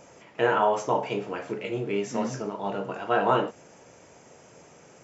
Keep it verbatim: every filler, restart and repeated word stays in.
and then I was not paying for my food anyway so I was just gonna order whatever I want